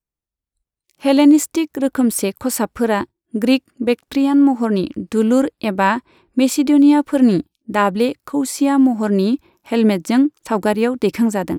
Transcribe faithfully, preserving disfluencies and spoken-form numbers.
Hellenistic रोखोमसे खसाबफोरा Greek Bactrian महरनि दुलुर एबा मेसिड'नियानफोरनि दाब्ले कौसिया महरनि हेल्मेटजों सावगारियाव दैखांजादों।